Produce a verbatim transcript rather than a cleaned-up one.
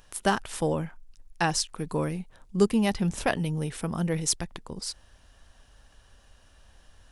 "What's that for?" asked Grigori, looking at him threateningly from under his spectacles.